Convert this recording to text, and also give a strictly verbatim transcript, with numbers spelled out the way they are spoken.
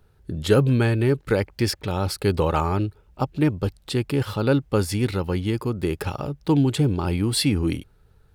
جب میں نے پریکٹس کلاس کے دوران اپنے بچے کے خلل پذیر رویے کو دیکھا تو مجھے مایوسی ہوئی۔